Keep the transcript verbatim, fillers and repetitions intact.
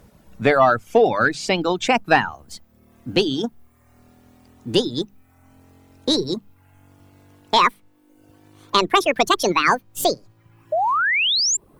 There are four single check valves. B, D, E, F, and pressure protection valve C.